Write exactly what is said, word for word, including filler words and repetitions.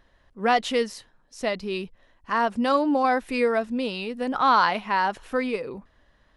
"Wretches," said he, "have no more fear of me than I have for you."